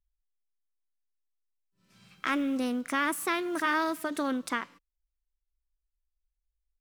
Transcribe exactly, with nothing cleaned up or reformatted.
An den Grashalm rauf und runter.